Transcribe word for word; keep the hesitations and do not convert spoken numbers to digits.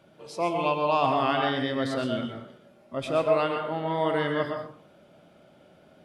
صلى الله عليه وسلم. وشر الأمور